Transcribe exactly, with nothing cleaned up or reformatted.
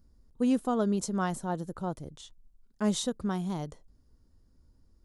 Will you follow me to my side of the cottage?" I shook my head.